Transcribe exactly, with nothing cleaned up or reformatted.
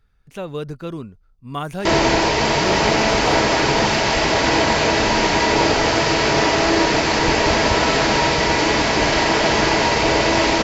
चा वध करून माझा